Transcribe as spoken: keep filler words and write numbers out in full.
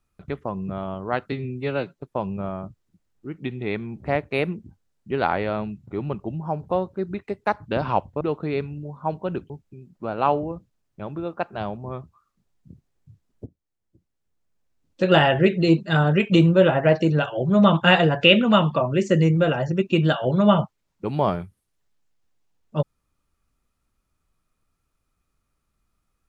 cái phần ờ, writing với là cái phần ờ, reading thì em khá kém, với lại ờ, kiểu mình cũng không có cái biết cái cách để học á. Đôi khi em không có được và lâu á, thì không biết có cách nào không. Tức là reading ờ, reading với lại writing là ổn đúng không, à, là kém đúng không, còn listening với lại speaking là ổn đúng không? Đúng rồi.